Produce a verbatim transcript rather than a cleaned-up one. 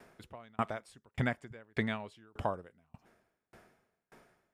is probably not that super connected to everything else. You're part of it now.